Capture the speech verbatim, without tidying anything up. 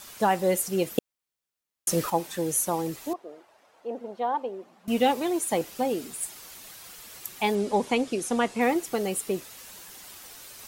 diversity of things and culture is so important. In Punjabi, you don't really say please and or thank you. So my parents, when they speak